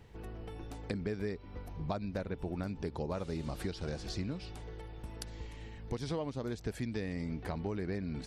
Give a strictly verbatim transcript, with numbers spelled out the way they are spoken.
en vez de banda repugnante, cobarde y mafiosa de asesinos? Pues eso vamos a ver este fin de en Cambó-les-Bains,